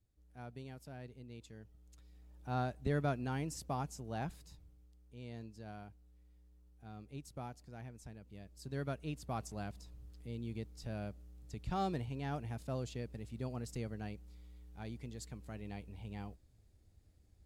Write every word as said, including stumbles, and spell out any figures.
uh, being outside in nature. Uh, there are about nine spots left, and uh, um, eight spots because I haven't signed up yet. So there are about eight spots left, and you get to, to come and hang out and have fellowship. And if you don't want to stay overnight, uh, you can just come Friday night and hang out.